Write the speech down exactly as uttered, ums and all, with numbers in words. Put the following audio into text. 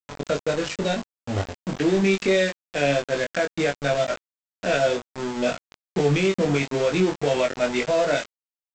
متصل شدن. دومی که در حقیقت یک نوع امید امیدواری و باورمندی ها را